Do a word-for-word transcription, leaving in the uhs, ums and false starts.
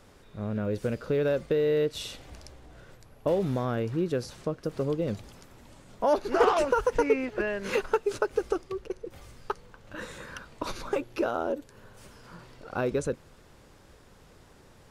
Oh no, he's gonna clear that bitch. Oh my, he just fucked up the whole game. Oh no, Steven! I fucked up the whole game. Oh my god. I guess I